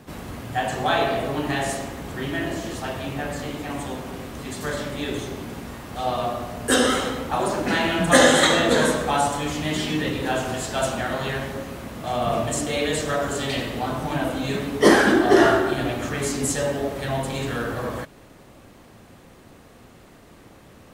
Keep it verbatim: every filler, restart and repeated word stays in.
That's right. Everyone has three minutes, just like you have a city council, to express your views. Uh, I wasn't planning on talking about the prostitution issue that you guys were discussing earlier. Uh, Miz Davis represented one point of view, uh, you know, increasing civil penalties or, or